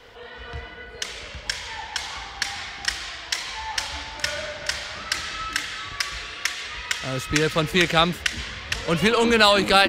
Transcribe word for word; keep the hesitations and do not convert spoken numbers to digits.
Das Spiel von viel Kampf und viel Ungenauigkeit.